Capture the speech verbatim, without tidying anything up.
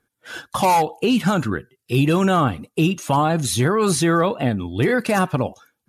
Call eight hundred, eight oh nine, eight five zero zero and Lear Capital.